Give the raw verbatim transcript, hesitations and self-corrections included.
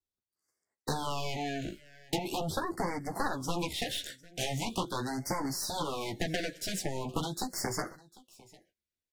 Euh, il, il me semble que, du coup, en faisant des recherches, j'ai vu que tu avais été aussi euh, pas mal actif en politique, c'est ça?